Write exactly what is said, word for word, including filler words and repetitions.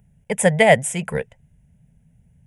It's a dead secret.